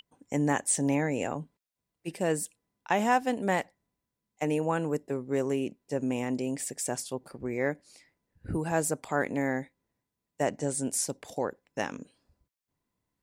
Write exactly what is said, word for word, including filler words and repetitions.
in that scenario, because I haven't met anyone with a really demanding, successful career who has a partner that doesn't support them.